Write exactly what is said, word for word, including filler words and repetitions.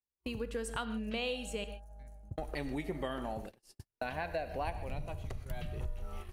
which was amazing. And we can burn all this. I have that black one. I thought you grabbed it.